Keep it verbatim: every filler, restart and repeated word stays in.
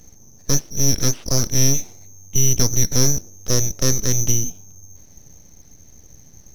S A F R A E W L dan M N D.